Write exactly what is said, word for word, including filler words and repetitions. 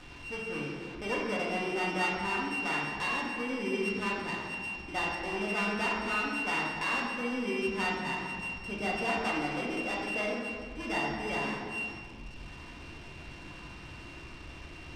www.amazon.com slash ad for the news podcast. That's amazon.com slash ad for the news podcast. Kita siapkan menjadi episode tidak tidak.